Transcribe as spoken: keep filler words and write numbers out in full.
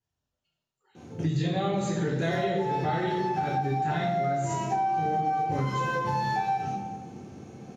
The general secretary of the party at the time was Pol Pot.